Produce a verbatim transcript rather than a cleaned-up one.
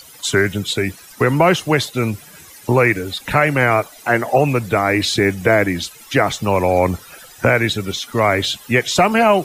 insurgency, where most Western leaders came out and on the day said that is just not on, that is a disgrace. Yet somehow